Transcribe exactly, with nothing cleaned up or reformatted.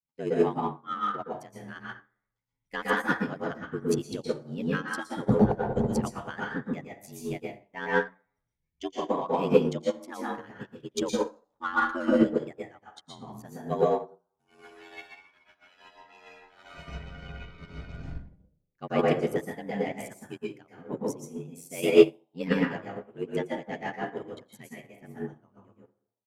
對方話國陣下，加上嗰度持續以亞洲本籌辦日至日間，中國國慶中秋佳節結束，跨區日日創新高。各位早晨，今日係十月九號星期四，以下有會針對大家報道詳細嘅新聞內容。